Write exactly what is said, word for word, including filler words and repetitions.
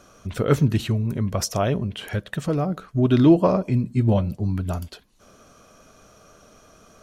Veröffentlichungen im Bastei- und Hethke Verlag wurde Lora in Yvonne umbenannt.